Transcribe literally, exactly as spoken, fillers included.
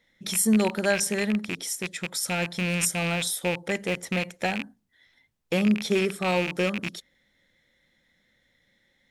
İkisini de o kadar severim ki ikisi de çok sakin insanlar. Sohbet etmekten en keyif aldığım iki